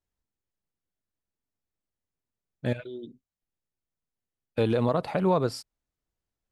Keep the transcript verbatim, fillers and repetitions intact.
هي ال- الامارات حلوه بس